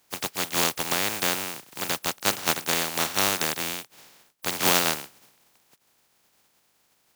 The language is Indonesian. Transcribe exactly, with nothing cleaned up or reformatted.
untuk menjual pemain dan mendapatkan harga yang mahal dari penjualan.